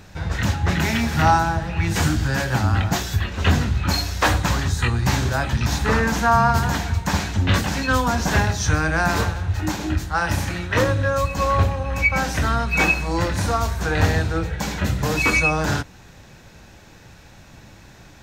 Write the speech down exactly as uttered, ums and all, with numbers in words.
Ninguém vai me superar, pois sorriu da tristeza e não há de chorar. Assim é meu corpo passando, vou sofrendo, vou chorando.